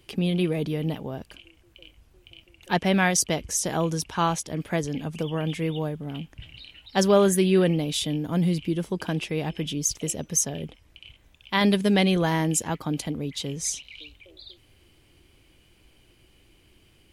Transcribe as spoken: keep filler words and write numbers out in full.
Community Radio Network. I pay my respects to elders past and present of the Wurundjeri Woiwurrung, as well as the Yuin Nation on whose beautiful country I produced this episode, and of the many lands our content reaches.